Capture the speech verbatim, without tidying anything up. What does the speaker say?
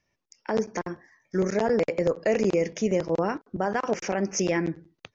Alta, lurralde edo herri erkidegoa, badago Frantzian.